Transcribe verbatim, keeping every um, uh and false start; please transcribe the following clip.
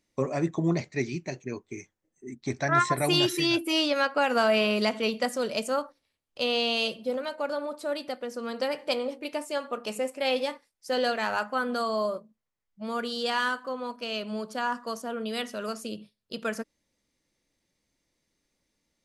Por- había como una estrellita, creo que, que están Ah, encerrados en una sí, sí, cena. sí, yo me acuerdo, eh, la estrellita azul. Eso, eh, yo no me acuerdo mucho ahorita, pero en su momento tenía una explicación porque esa estrella se lograba cuando moría como que muchas cosas del universo, algo así. Y por eso